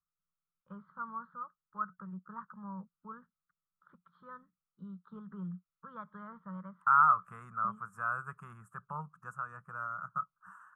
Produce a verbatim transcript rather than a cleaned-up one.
Es famoso por películas como Pulp Fiction y Kill Bill. Uy, ya tú debes saber eso. Ah, ok, no, es... pues ya desde que dijiste Pulp ya sabía que era